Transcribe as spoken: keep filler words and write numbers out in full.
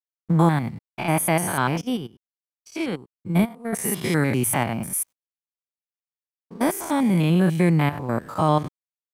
one. S S I D. two. Network security settings. Let's on the name of your network called